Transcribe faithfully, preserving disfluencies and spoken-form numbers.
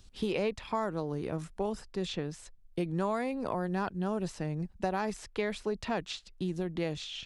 He ate heartily of both dishes, ignoring or not noticing that I scarcely touched either dish.